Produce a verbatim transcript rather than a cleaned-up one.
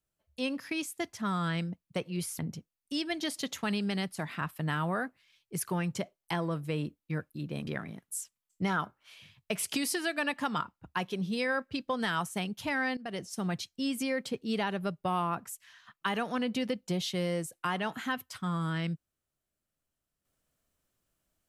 Increase the time that you spend, even just to twenty minutes or half an hour is going to elevate your eating experience. Now, excuses are going to come up. I can hear people now saying, Karen, but it's so much easier to eat out of a box. I don't want to do the dishes. I don't have time.